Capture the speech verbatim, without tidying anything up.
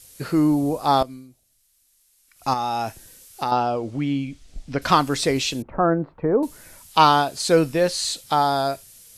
who um, uh, uh, we the conversation turns to. Uh, so this uh,